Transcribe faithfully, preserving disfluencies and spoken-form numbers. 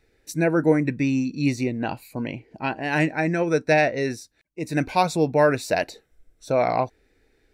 It's never going to be easy enough for me. I, I, I know that that is, it's an impossible bar to set. So I'll,